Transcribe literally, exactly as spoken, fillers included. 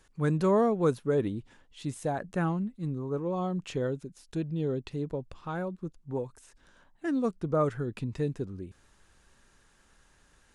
When Dora was ready, she sat down in the little armchair that stood near a table piled with books, and looked about her contentedly.